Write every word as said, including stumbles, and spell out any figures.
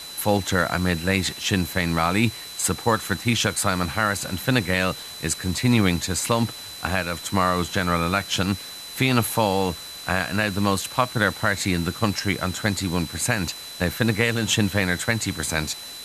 Fulter amid late Sinn Féin rally. Support for Taoiseach Simon Harris and Fine Gael is continuing to slump ahead of tomorrow's general election. Fianna Fáil, uh, now the most popular party in the country, on twenty-one percent. Now Fine Gael and Sinn Féin are twenty percent.